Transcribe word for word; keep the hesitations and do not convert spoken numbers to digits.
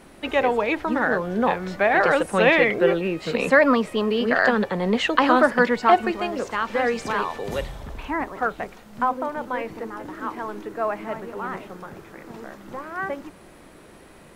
Get away from you her. Will not Embarrassing. Be disappointed, believe me. She certainly seemed eager. We've done an initial I overheard her talking everything to staff very straightforward. Well. Apparently. Perfect. I'll phone up my assistant and tell him to go ahead with the initial money transfer. Thank you.